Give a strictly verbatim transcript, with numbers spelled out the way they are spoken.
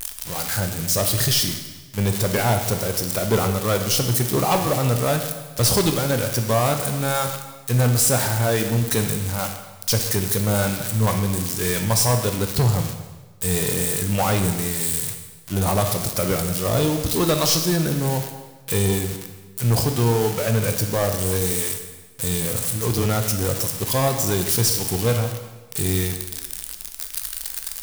عن حالهم. صار في خشي من التبعات تبعت التعبير عن الرأي المشبك، بتقول عبروا عن الرأي بس خذوا بعين الاعتبار ان ان المساحة هاي ممكن انها تشكل كمان نوع من المصادر للتهم المعينة للعلاقة بالتعبير عن الرأي، وبتقول للناشطين انه انه خذوا بعين الاعتبار الاذونات للتطبيقات زي الفيسبوك وغيرها